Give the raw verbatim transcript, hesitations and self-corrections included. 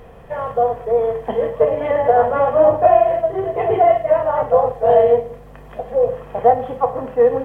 Żeby mi się pokończyły.